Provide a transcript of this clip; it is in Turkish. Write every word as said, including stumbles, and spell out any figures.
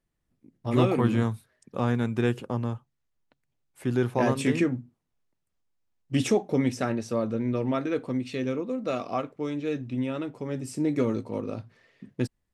Ana Yok ürün mü? hocam. Aynen direkt ana. Filler Yani falan değil. çünkü birçok komik sahnesi vardı. Hani normalde de komik şeyler olur da ark boyunca dünyanın komedisini gördük orada.